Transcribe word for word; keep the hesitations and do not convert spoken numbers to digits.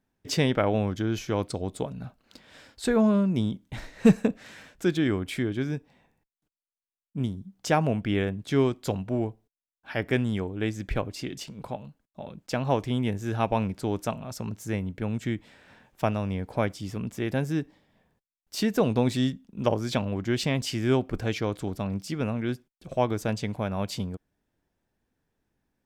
欠一百万我就是需要周转啊。所以呢，你这就有趣了，就是你加盟别人，就总部还跟你有类似剽窃的情况哦。讲好听一点是他帮你做账啊什么之类，你不用去烦恼你的会计什么之类。但是其实这种东西，老实讲，我觉得现在其实都不太需要做账，你基本上就是花个三千块，然后请一个